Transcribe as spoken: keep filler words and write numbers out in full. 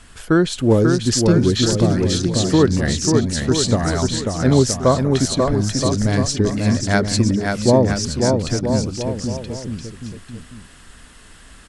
First was First distinguished was by extraordinary feats for style, and was thought to surpass his master in absolute flawlessness of technique.